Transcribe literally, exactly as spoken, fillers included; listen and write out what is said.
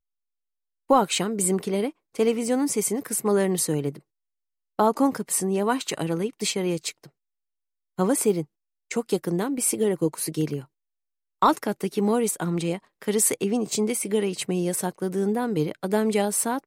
Bu akşam bizimkilere televizyonun sesini kısmalarını söyledim. Balkon kapısını yavaşça aralayıp dışarıya çıktım. Hava serin. Çok yakından bir sigara kokusu geliyor. Alt kattaki Morris amcaya karısı evin içinde sigara içmeyi yasakladığından beri adamcağız saat